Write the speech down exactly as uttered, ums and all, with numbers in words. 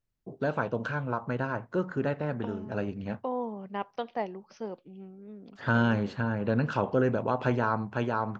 และฝ่ายตรงข้ามรับไม่ได้ก็คือได้แต้มไปเอเลยอะไรอย่างอเงี้ย โอ้นับตั้งแต่ลูกเสิร์ฟอืมโอเคใช่ใช่ดังนั้นเขาก็เลยแบบว่าพยายามพยายาม